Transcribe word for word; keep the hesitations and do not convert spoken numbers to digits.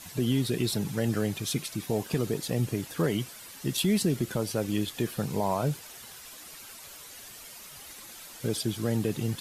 the user isn't rendering to sixty-four kilobits M P three, it's usually because they've used different live versus rendered into